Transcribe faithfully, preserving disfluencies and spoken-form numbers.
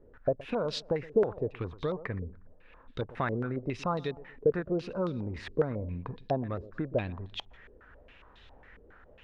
At first they thought it was broken, but finally decided that it was only sprained and must be bandaged.